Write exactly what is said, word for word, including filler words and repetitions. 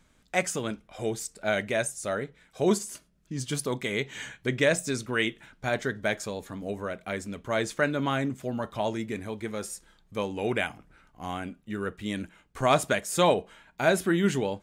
Excellent host, uh, guest, sorry. Host, he's just okay. The guest is great. Patrick Bexel from over at Eyes on the Prize. Friend of mine, former colleague, and he'll give us the lowdown on European prospects. So, as per usual,